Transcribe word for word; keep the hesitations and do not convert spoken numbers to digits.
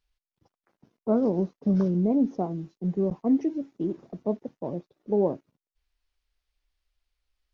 Burrows can weigh many tons and grow hundreds of feet above the forest floor.